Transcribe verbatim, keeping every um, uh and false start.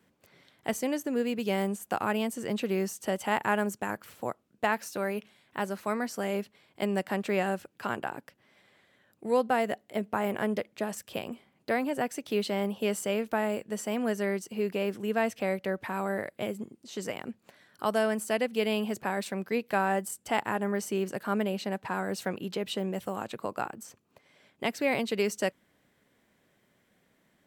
As soon as the movie begins, the audience is introduced to Tet Adams' back for- backstory as a former slave in the country of Kahndaq, ruled by, the, by an unjust king. During his execution, he is saved by the same wizards who gave Levi's character power in Shazam. Although instead of getting his powers from Greek gods, Tet Adam receives a combination of powers from Egyptian mythological gods. Next, we are introduced to